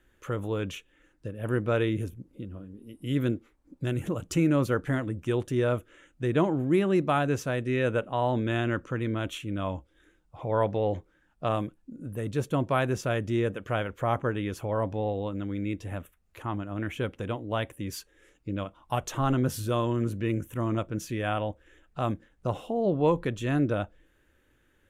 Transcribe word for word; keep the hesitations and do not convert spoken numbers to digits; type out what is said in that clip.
privilege that everybody has, you know, even many Latinos are apparently guilty of. They don't really buy this idea that all men are pretty much, you know, horrible. Um, they just don't buy this idea that private property is horrible and then we need to have common ownership. They don't like these, you know, autonomous zones being thrown up in Seattle. Um, the whole woke agenda